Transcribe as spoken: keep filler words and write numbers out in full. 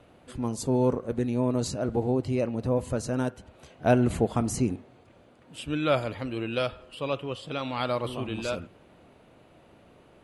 منصور بن يونس البهوتي المتوفى سنة ألف وخمسين. بسم الله، الحمد لله، والصلاة والسلام على رسول الله.